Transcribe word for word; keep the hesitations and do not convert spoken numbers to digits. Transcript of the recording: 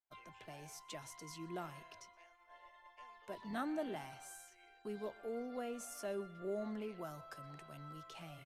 the place just as you liked. But nonetheless, we were always so warmly welcomed when we came.